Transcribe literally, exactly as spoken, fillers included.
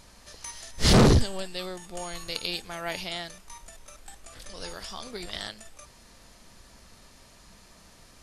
When they were born, they ate my right hand. Well, they were hungry, man.